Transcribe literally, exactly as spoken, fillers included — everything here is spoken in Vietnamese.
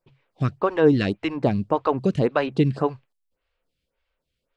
Hoặc có nơi lại tin rằng pho công có thể bay trên không.